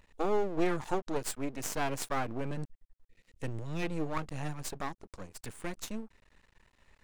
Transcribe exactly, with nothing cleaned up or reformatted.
Oh, we're hopeless, we dissatisfied women. Then why do you want to have us about the place? To fret you?